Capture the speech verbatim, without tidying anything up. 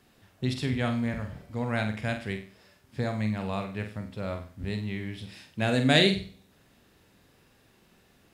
These two young men are going around the country filming a lot of different uh, venues. Now they may